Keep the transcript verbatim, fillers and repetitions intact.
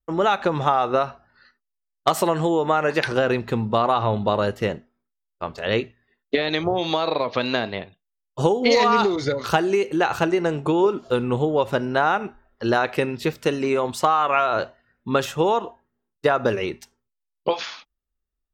الملاكم هذا اصلا هو ما نجح غير يمكن مباراه او مباراتين، فهمت علي؟ يعني مو مره فنان يعني هو يعني خلي لا خلينا نقول انه هو فنان، لكن شفت اللي يوم صار مشهور جاب العيد. اوف